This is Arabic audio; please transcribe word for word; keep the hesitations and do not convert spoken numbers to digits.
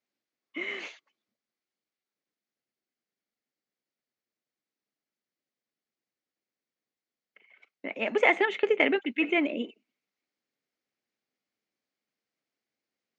ي بُصّي أصل أنا مشكلتي تقريبًا في البيتزا إن إيه